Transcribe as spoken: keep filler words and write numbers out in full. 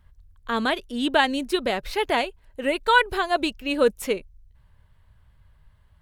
আমার ই বাণিজ্য ব্যবসাটায় রেকর্ড ভাঙা বিক্রি হচ্ছে।